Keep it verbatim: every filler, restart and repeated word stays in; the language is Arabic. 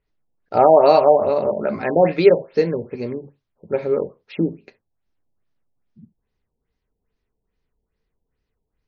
اه اه اه اه آه. لا مع انها كبيره في السن بس جميله، شكلها حلو قوي، شيك.